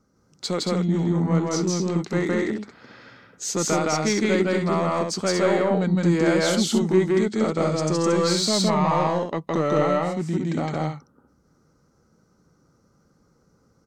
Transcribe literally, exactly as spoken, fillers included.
tolv millioner måltider globalt. Så der, så der er sket rigtig meget på tre år, men det er super vigtigt, og der er stadig så meget at gøre, fordi der